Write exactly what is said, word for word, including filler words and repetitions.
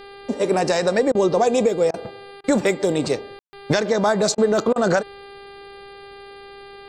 फेंकना चाहिए था। मैं भी बोलता हूँ भाई नहीं फेंको यार, क्यों फेंकते हो नीचे, घर के बाहर डस्टबिन रख लो ना। घर